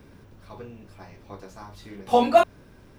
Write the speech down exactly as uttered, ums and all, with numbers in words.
เขาเป็นใครพอจะทราบชื่อไหมผมก็